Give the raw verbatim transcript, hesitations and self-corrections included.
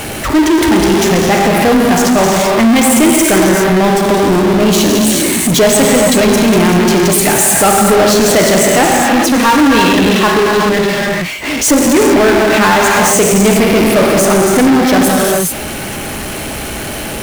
twenty twenty Tribeca Film Festival and has since garnered multiple nominations. Jessica joins me now to discuss. Welcome to What She Said, Jessica. Thanks for having me. I'm happy to be here. So your work has a significant focus on criminal justice